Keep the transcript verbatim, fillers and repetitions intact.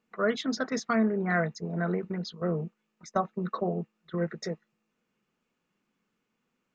Operation satisfying linearity in a Leibniz rule is often called derivative.